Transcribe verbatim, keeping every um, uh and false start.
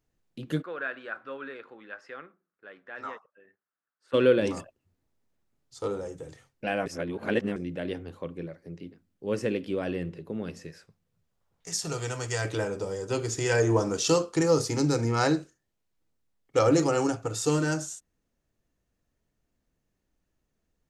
¿Y qué cobrarías? ¿Doble de jubilación? ¿La Italia? No. Solo la no. Italia. Solo la Italia. Claro, el Bujalec de Italia es mejor que la Argentina. ¿O es el equivalente? ¿Cómo es eso? Eso es lo que no me queda claro todavía. Tengo que seguir averiguando. Yo creo, si no entendí mal, lo hablé con algunas personas.